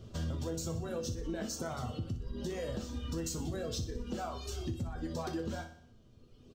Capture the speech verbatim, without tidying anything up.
and bring some real shit next time. Yeah, bring some real shit, yo. You got you by your back.